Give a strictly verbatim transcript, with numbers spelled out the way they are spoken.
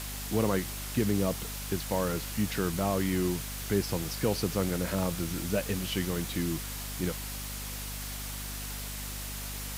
what am I giving up as far as future value based on the skill sets I'm going to have? Is, is that industry going to, you know,